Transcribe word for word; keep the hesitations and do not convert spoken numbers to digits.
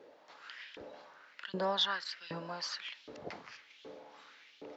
продолжай свою мысль.